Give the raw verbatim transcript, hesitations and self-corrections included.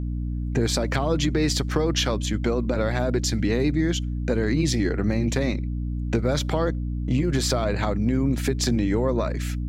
Their psychology-based approach helps you build better habits and behaviors that are easier to maintain. The best part? You decide how Noom fits into your life.